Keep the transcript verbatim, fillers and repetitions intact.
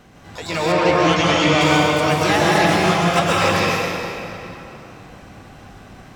You know, already running a U F O.